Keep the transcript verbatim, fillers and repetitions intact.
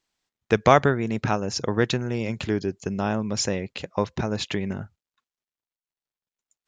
The Barberini Palace originally included the Nile mosaic of Palestrina.